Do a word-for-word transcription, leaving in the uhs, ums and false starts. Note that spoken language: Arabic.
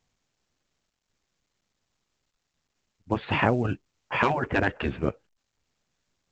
بص، حاول حاول تركز بقى.